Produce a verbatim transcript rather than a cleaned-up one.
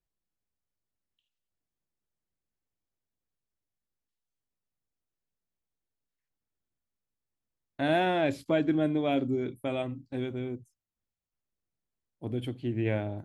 Ha, Spider-Man'li vardı falan. Evet, evet. O da çok iyiydi ya.